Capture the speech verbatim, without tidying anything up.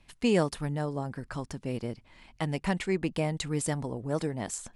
Fields were no longer cultivated, and the country began to resemble a wilderness.